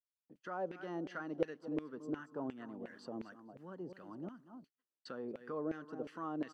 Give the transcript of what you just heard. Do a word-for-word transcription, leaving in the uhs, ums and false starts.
Drive again, trying to get it to move. It's not going anywhere. So I'm like, what is going on? So I go around to the front. I